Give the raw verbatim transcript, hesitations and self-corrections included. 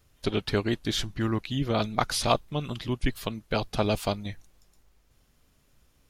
der theoretischen Biologie waren Max Hartmann und Ludwig von Bertalanffy.